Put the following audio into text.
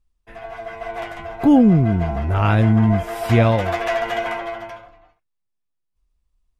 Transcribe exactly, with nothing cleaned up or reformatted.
共难消。